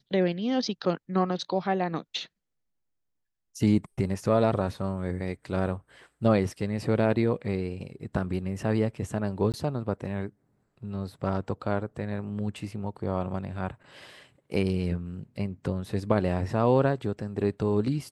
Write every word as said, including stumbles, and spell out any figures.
prevenidos y que no nos coja la noche. Sí, tienes toda la razón, bebé, claro. No, es que en ese horario, eh, también esa vía que es tan angosta nos va a tener, nos va a tocar tener muchísimo cuidado al manejar. Em, entonces, vale, a esa hora yo tendré todo listo.